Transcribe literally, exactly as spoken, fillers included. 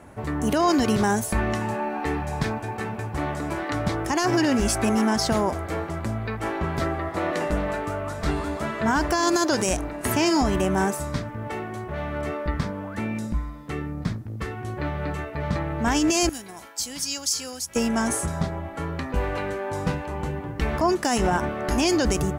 色を塗ります。カラフルにしてみましょう。マーカーなどで線を入れます。マイネームの中字を使用しています。今回は粘土で立